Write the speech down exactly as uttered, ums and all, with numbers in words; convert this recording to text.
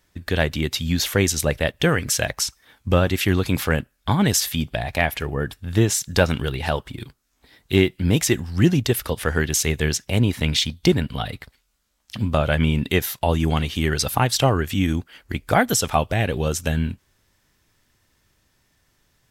a good idea to use phrases like that during sex. But if you're looking for an honest feedback afterward, this doesn't really help you. It makes it really difficult for her to say there's anything she didn't like. But I mean, if all you want to hear is a five-star review, regardless of how bad it was, then